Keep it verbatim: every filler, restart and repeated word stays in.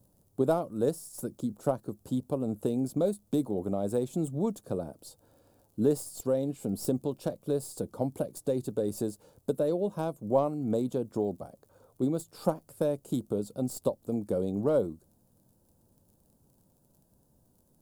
Without lists that keep track of people and things, most big organizations would collapse. Lists range from simple checklists to complex databases, but they all have one major drawback. We must track their keepers and stop them going rogue.